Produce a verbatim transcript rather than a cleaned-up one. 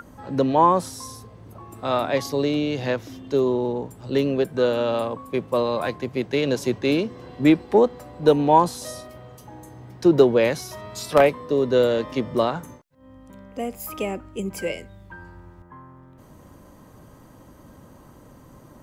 The mosque uh, actually have to link with the people activity in the city. We put the mosque to the west, straight to the Qibla. Let's get into it.